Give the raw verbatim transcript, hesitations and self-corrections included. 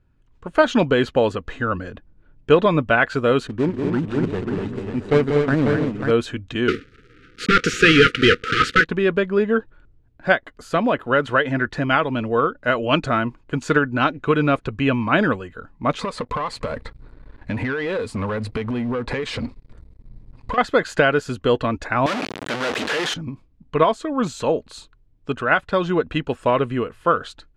Professional baseball is a pyramid, built on the backs of those who didn't reach instead of training those who do. It's not to say you have to be a prospect to be a big leaguer. Heck, some like Reds right-hander Tim Adelman were, at one time, considered not good enough to be a minor leaguer, much less a prospect. And here he is in the Reds' big league rotation. Prospect status is built on talent and reputation, but also results. The draft tells you what people thought of you at first,